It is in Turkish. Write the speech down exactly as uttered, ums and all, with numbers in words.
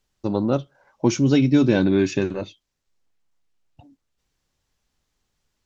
zamanlar hoşumuza gidiyordu yani böyle şeyler.